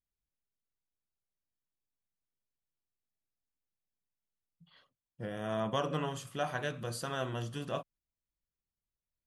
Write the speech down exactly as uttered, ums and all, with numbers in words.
آه، برضه انا بشوف لها حاجات، بس انا مشدود اكتر